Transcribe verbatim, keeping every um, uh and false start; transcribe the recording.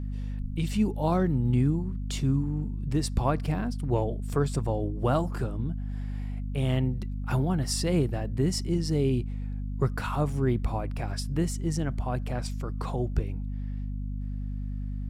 If you are new to this podcast, well, first of all, welcome. And I want to say that this is a recovery podcast. This isn't a podcast for coping.